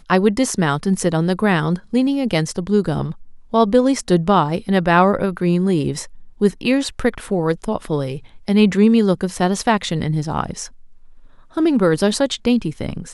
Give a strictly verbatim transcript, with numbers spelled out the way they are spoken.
I would dismount and sit on the ground, leaning against a blue gum, while Billy stood by in a bower of green leaves, with ears pricked forward thoughtfully and a dreamy look of satisfaction in his eyes. Hummingbirds are such dainty things.